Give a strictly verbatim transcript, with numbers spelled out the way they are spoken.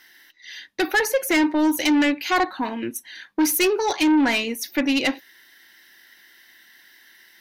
The first examples in the catacombs were single inlays for the